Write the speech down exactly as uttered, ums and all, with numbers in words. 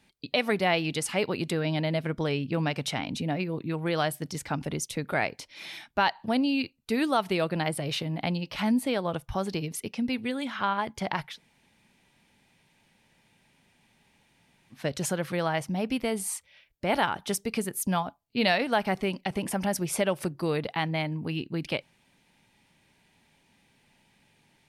every day you just hate what you're doing and inevitably you'll make a change. You know, you'll you'll realize the discomfort is too great. But when you do love the organization and you can see a lot of positives, it can be really hard to actually for to sort of realize maybe there's better just because it's not, you know, like I think I think sometimes we settle for good and then we we'd get